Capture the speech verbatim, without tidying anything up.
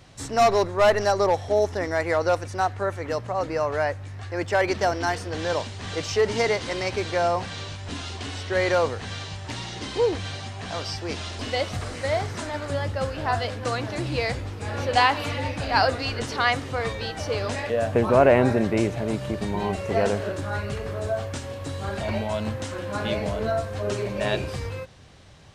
Snuggled right in that little hole thing right here, although if it's not perfect, it'll probably be all right. Then we try to get that one nice in the middle. It should hit it and make it go straight over. Woo! That was sweet. This, this, whenever we let go, we have it going through here. So that's, that would be the time for V two. Yeah. There's a lot of M's and B's. How do you keep them all together? M one, V one, and that's